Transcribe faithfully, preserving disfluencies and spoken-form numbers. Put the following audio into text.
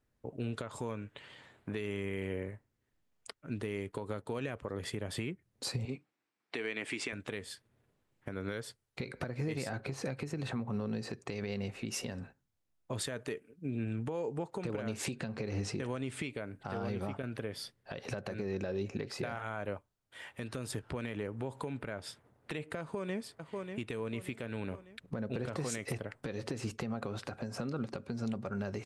un cajón de, de Coca-Cola, por decir así, Sí. te benefician tres. ¿Entendés? ¿Qué- ¿para qué sería? Es, ¿A qué, se- a qué se le llama cuando uno dice te benefician? o sea, te, mm, vos, vos Te compras, bonifican, querés te decir. bonifican, te Ahí va. bonifican tres. Ahí el ataque En- de la dislexia. claro. Entonces, ponele, vos compras tres cajones y te bonifican uno, Bueno, un pero este cajón es, es- extra. pero este sistema que vos estás pensando lo estás pensando para una